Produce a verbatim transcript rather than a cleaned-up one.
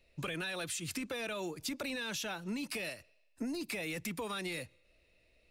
Pre najlepších tipérov ti prináša Niké. Niké je tipovanie.